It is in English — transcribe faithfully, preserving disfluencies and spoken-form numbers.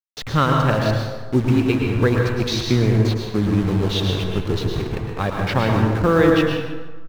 This contest would be a great experience for you, the listeners participating. I've been trying to encourage